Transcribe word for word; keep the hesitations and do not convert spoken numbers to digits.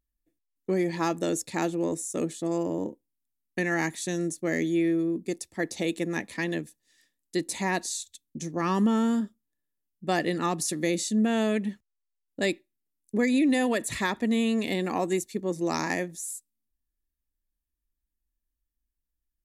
where you have those casual social interactions where you get to partake in that kind of detached drama, but in observation mode, like where you know what's happening in all these people's lives.